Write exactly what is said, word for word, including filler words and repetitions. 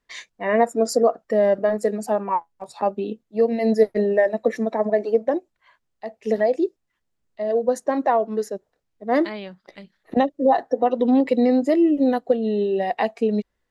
يعني انا في نفس الوقت بنزل مثلا مع اصحابي يوم ننزل ناكل في مطعم غالي جدا، اكل غالي، آه، وبستمتع وبنبسط. تمام. ايوه ايوه. في نفس الوقت برضو ممكن ننزل ناكل اكل